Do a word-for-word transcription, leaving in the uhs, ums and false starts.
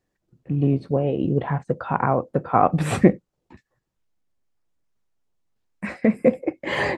lose weight, you would have to cut out the carbs.